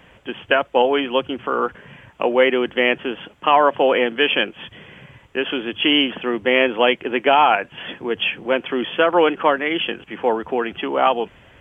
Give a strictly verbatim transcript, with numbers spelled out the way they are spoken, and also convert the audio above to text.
to step, always looking for a way to advance his powerful ambitions. This was achieved through bands like The Gods, which went through several incarnations before recording two albums.